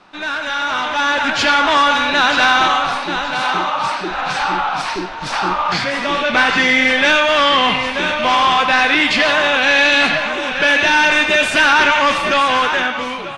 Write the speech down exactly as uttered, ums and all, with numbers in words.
مدینه و مادری که به درد سر افتاده بود.